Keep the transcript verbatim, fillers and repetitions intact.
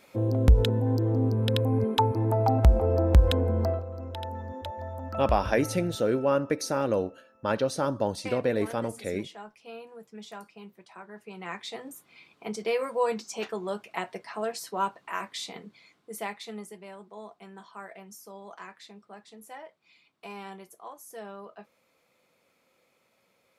阿爸喺清水灣碧沙路買咗三磅士多啤梨返屋企。This action is available in the Heart and Soul Action Collection Set, and it's also a